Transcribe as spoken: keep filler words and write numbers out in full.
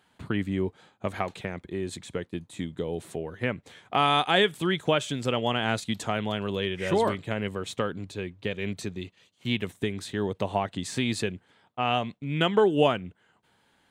preview of how camp is expected to go for him. Uh, I have three questions that I want to ask you timeline related sure. as we kind of are starting to get into the heat of things here with the hockey season. Um, number one,